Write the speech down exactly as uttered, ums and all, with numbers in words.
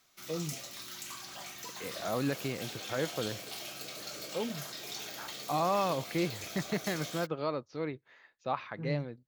قول لي. اقول لك ايه، انت مش عارف ولا ايه؟ قول لي. اه اوكي. انا سمعت غلط، سوري. صح، جامد.